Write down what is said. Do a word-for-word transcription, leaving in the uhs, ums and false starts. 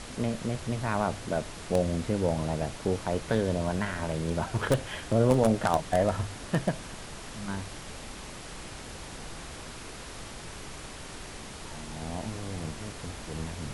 ไม่ไม่ไม่ทราบว่าแบบวงชื่อวงอะไรแบบฟูไฟเตอร์ในวันหน้าอะไรอย่างนี้ป่ะมันว่าวงเก่าไปป่ะมาอ๋อเออไม่คุ้นๆนะ